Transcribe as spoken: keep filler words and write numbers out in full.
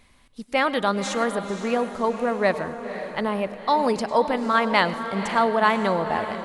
He found it on the shores of the Rio Cobra River, and I have only to open my mouth and tell what I know about it.